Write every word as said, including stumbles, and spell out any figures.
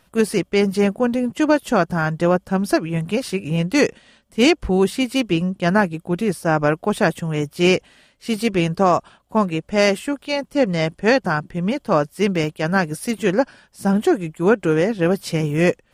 Gusi Benjen Gunding Juba Chotan Dewa Thumbs Up Yungeshik Yendu, Ti Pu Xi Jinping Yanagi Gudi Sabar Gosha Chungweji, Xi Jinping To, Kongi Pe Shukian Temne Pe Dan Pimi To Zimbe Yanagi Sijul Sangjogi Gyuwa Duwe Rewa Cheyu.